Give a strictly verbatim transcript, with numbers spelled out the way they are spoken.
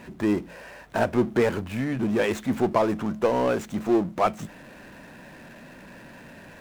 T'es un peu perdu, de dire est-ce qu'il faut parler tout le temps, est-ce qu'il faut pratiquer.